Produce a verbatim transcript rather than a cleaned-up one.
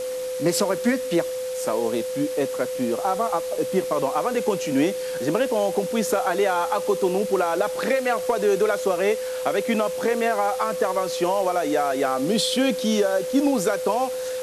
Mais ça aurait pu être pire. Ça aurait pu être pire. Avant, pire, pardon. Avant de continuer, j'aimerais qu'on qu'on puisse aller à, à Cotonou pour la, la première fois de, de la soirée avec une première intervention. Voilà, il y a, y a un monsieur qui, euh, qui nous attend.